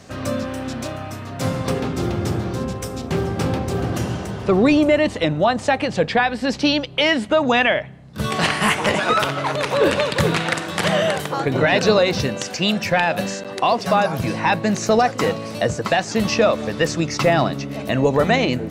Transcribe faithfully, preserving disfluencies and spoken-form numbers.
Three minutes and one second, so Travis's team is the winner. Congratulations, Team Travis. All five of you have been selected as the best in show for this week's challenge and will remain